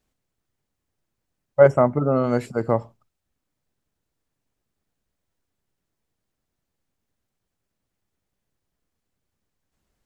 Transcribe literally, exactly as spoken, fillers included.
Ouais, c'est un peu dans... ouais, je suis d'accord.